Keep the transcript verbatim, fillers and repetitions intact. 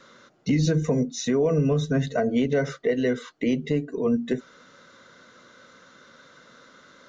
Diese Funktion muss nicht an jeder Stelle stetig und differenziert sein.